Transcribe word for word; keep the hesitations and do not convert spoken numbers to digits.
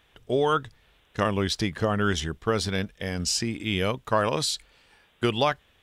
org. Carlos T. Carter is your president and C E O. Carlos, good luck